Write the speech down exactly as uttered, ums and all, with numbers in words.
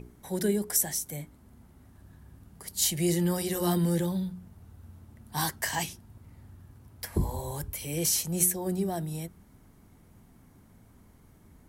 程よくさして、唇の色は無論赤い。到底死にそうには見え